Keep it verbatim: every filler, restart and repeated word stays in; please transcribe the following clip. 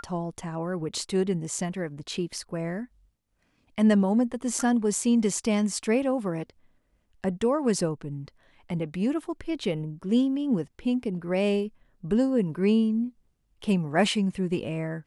tall tower which stood in the center of the chief square. And the moment that the sun was seen to stand straight over it, a door was opened, and a beautiful pigeon, gleaming with pink and gray, blue and green, came rushing through the air.